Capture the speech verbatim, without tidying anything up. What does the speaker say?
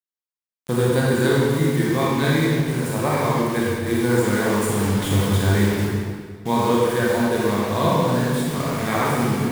فده ده زي ما بتيجي نوع تاني ممكن اسرحها واقول كده دي فيها زرار مثلا مش مش عليها واقعد ارد فيها لحد ما اه انا مش انا عارف